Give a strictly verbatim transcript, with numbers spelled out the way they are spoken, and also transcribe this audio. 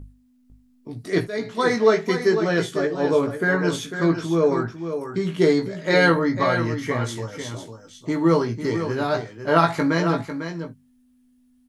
If they played like they did last night, although in fairness to Coach Willard, he gave everybody a chance last night. He really did, and I and I commend him.